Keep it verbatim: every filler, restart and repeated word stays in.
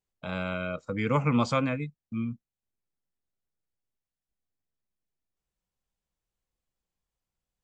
آه فبيروح المصانع دي. مم.